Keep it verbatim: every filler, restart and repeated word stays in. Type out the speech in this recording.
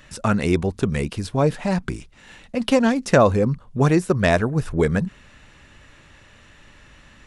is unable to make his wife happy. And can I tell him what is the matter with women?